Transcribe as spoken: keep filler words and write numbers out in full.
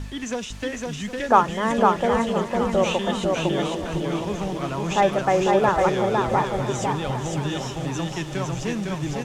Ils achetaient, ils achetaient. ก่อนหน้านี้ก็นั่งรถกันตัวปกติใครจะไปรู้ล่ะว่าเขาหลับว่าเขาจะ